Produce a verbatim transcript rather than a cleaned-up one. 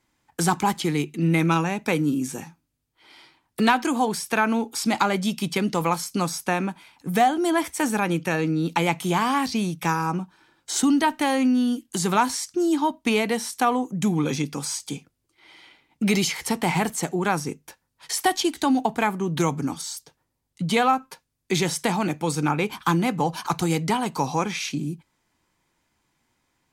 Zaplatili nemalé peníze. Na druhou stranu jsme ale díky těmto vlastnostem velmi lehce zranitelní a jak já říkám, sundatelní z vlastního piedestalu důležitosti. Když chcete herce urazit, stačí k tomu opravdu drobnost. Dělat, že jste ho nepoznali, a nebo, a to je daleko horší,